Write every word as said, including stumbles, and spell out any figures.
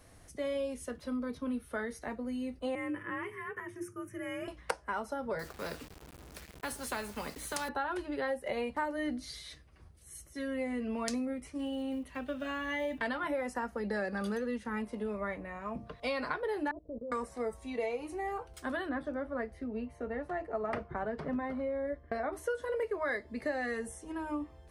Today, September twenty-first, I believe, and I have fashion school today. I also have work, but that's besides the point. So I thought I would give you guys a college student morning routine type of vibe. I know my hair is halfway done. I'm literally trying to do it right now. And I've been a natural girl for a few days now. I've been a natural girl for like two weeks, so there's like a lot of product in my hair. But I'm still trying to make it work because, you know,